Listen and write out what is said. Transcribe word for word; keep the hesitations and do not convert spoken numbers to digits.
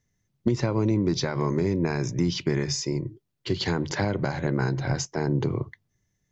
می توانیم به جوامع نزدیک برسیم که کمتر بهره‌مند هستند و